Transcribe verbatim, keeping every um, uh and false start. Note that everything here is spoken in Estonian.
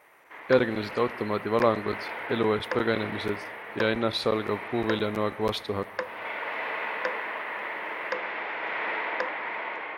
Järgnesid automaadivalangud, elu eest põgenemised ja ennastsalgav puuviljanoaga vastuhakk.